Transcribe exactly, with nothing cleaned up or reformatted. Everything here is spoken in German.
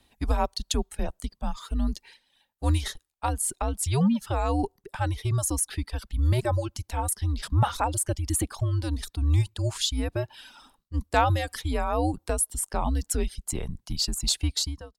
überhaupt den Job fertig machen. Und als ich als, als junge Frau habe ich immer so das Gefühl, ich bin mega Multitasking, ich mache alles gerade in der Sekunde und ich tue nichts aufschieben. Und da merke ich auch, dass das gar nicht so effizient ist. Es ist viel gescheiter,